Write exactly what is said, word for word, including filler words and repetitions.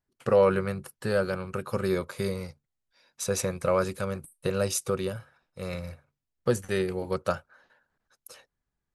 Probablemente te hagan un recorrido que se centra básicamente en la historia, eh, pues de Bogotá.